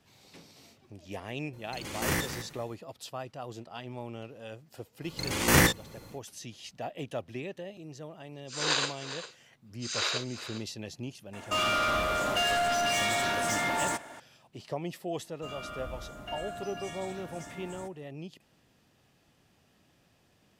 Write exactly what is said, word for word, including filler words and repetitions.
Jein, ja, ich weiß, das ist, glaube ich, ab zweitausend Einwohner äh, verpflichtet, dass der Post sich da etabliert äh, in so einer Wohngemeinde. Wir persönlich vermissen es nicht, wenn ich an Ich kann mich vorstellen, dass der was ältere Bewohner von Pinnow, der nicht